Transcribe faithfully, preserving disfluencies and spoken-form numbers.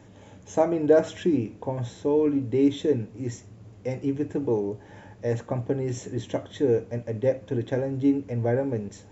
some industry consolidation is inevitable as companies restructure and adapt to the challenging environment